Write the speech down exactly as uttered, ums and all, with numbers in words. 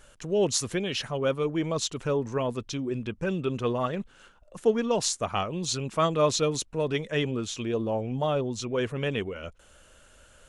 Towards the finish, however, we must have held rather too independent a line, for we lost the hounds and found ourselves plodding aimlessly along miles away from anywhere.